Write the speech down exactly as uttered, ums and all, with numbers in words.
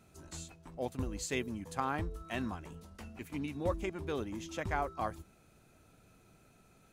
ultimately saving you time and money. If you need more capabilities, check out our